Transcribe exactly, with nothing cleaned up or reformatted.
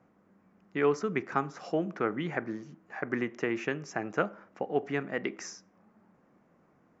it also becomes home to a rehabilitation centre for opium addicts